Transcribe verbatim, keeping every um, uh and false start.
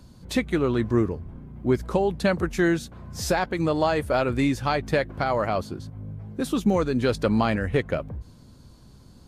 particularly brutal, with cold temperatures sapping the life out of these high-tech powerhouses. This was more than just a minor hiccup.